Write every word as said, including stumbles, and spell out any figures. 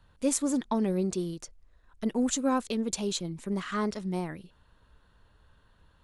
This was an honour indeed, an autograph invitation from the hand of Mary.